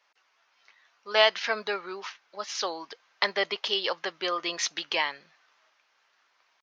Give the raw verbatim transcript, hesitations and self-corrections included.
Lead from the roof was sold and the decay of the buildings began.